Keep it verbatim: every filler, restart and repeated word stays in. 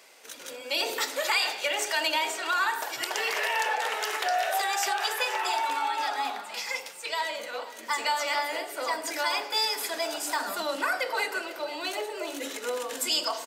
です。はい、よろしくお願いします。それ初期設定のままじゃないの？違うよ。違うやつ。ちゃんと変えてそれにしたの？そう、なんでこうやったのか思い出せないんだけど。次行こう。